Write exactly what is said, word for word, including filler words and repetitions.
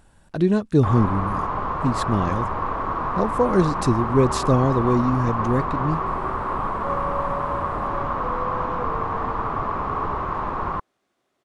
I do not feel hungry now, he smiled. How far is it to the Red Star the way you have directed me?